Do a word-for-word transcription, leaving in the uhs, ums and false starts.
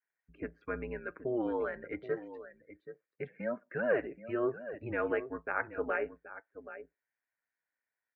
kids swimming in the pool, and it just, it just, it feels good. It feels, you know, like we're back to life, back to life.